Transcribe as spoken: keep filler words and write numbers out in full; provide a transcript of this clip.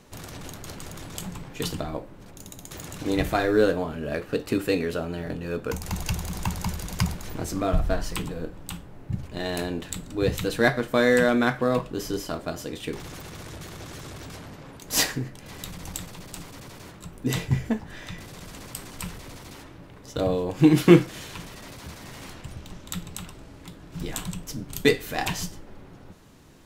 Just about. I mean, if I really wanted it, I could put two fingers on there and do it, but that's about how fast I can do it. And with this rapid fire uh, macro, this is how fast I can shoot. So, yeah, it's a bit fast.